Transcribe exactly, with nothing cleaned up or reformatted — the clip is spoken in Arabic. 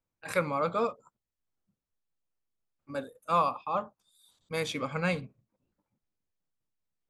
اخر معركة. مل... اه حرب. ماشي يبقى حنين.